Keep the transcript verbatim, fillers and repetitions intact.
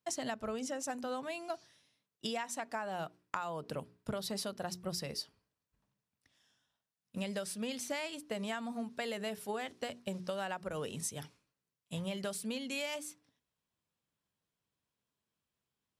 en la provincia de Santo Domingo y ha sacado a otro, proceso tras proceso. En el dos mil seis teníamos un P L D fuerte en toda la provincia. En el dos mil diez